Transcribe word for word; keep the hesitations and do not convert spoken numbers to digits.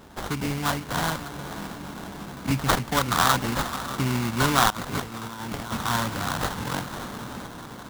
to being like that, you can support each other to your life. I apologize for that.